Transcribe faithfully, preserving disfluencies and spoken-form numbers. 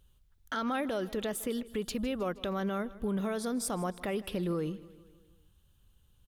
আমাৰ দলটোত আছিল পৃথিৱীৰ বৰ্তমানৰ পোন্ধৰজন চমৎকাৰী খেলুৱৈ